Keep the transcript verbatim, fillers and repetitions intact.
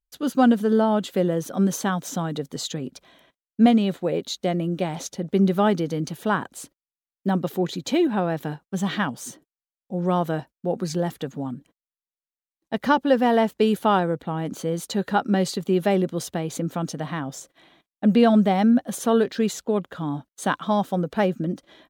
This was one of the large villas on the south side of the street, many of which, Denning guessed, had been divided into flats. Number forty-two, however, was a house, or rather, what was left of one. A couple of L F B fire appliances took up most of the available space in front of the house, and beyond them a solitary squad car sat half on the pavement